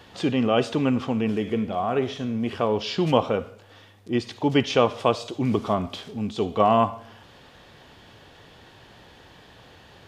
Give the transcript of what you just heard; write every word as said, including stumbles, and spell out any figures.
Zu den Leistungen von dem legendarischen Michael Schumacher ist Kubica fast unbekannt und sogar